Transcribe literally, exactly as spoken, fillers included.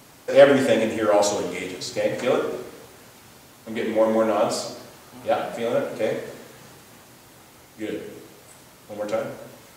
Everything in here also engages, okay? Feel it? I'm getting more and more nods. Yeah, feeling it? Okay. Good. One more time.